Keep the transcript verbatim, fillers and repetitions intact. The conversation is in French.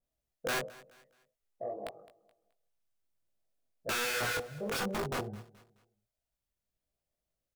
Ouais, ça va. Euh, boum, boum, boum.